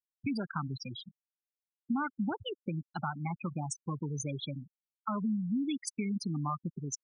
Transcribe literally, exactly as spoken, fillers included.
Here's our conversation. Mark, what do you think about natural gas globalization? Are we really experiencing a market that is